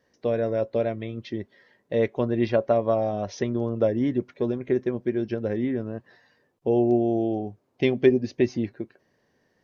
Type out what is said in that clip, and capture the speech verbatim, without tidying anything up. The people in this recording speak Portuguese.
história aleatoriamente é, quando ele já estava sendo um andarilho, porque eu lembro que ele teve um período de andarilho, né? Ou tem um período específico?